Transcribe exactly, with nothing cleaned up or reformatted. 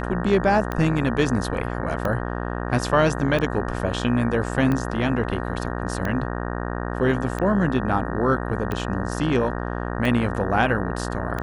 would be a bad thing in a business way, however, as far as the medical profession and their friends the undertakers are concerned, for if the former did not work with additional zeal, many of the latter would starve.